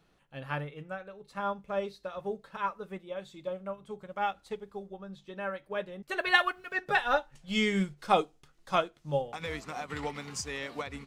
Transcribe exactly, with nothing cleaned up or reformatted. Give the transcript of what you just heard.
and had it in that little town place that I've all cut out the video so you don't know what I'm talking about. Typical woman's generic wedding. Telling me that wouldn't have been better? You cope. Cope more. I know it's not every woman's uh, wedding